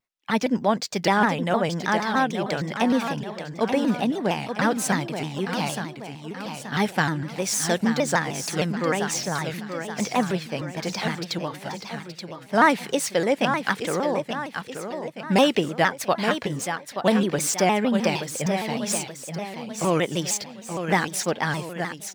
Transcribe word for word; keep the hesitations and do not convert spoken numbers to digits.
I didn't want to die knowing I'd hardly done anything or been anywhere outside of the U K. I found this sudden desire to embrace life and everything that it had to offer. Life is for living, after all. Maybe that's what happens when you were staring death in the face. Or at least, that's what I thought.